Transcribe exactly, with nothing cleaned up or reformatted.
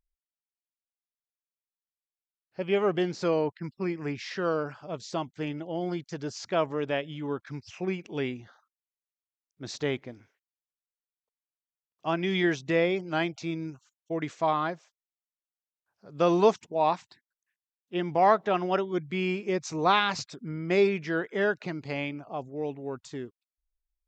Have you ever been so completely sure of something only to discover that you were completely mistaken? On New Year's Day, nineteen forty-five, the Luftwaffe embarked on what it would be its last major air campaign of World War Two.